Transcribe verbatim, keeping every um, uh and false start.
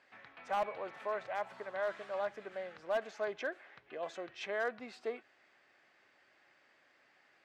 Talbot was the first African American elected to Maine's legislature. He also chaired the state